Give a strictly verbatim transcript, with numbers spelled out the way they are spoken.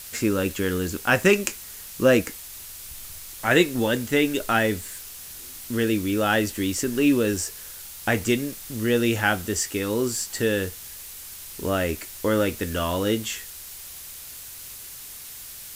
actually like journalism. I think, like, I think one thing I've really realized recently was I didn't really have the skills to, like, or, like, the knowledge